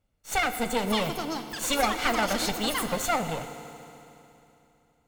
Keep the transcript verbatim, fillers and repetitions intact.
下次见面，希望看到的是彼此的笑脸。